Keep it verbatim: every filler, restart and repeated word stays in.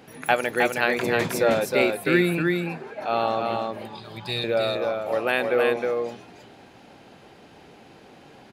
Having a great Having time a great here. Time it's, uh, it's day, uh, three. day three. Um, um, we did uh, Orlando. Orlando.